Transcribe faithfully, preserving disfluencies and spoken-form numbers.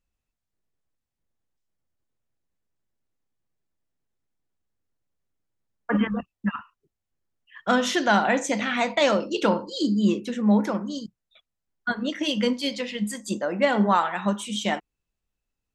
我觉得，嗯，是的，而且它还带有一种意义，就是某种意义。嗯，你可以根据就是自己的愿望，然后去选。